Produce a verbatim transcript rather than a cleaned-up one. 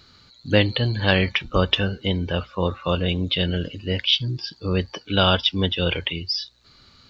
Benton held Bottle in the four following general elections with large majorities.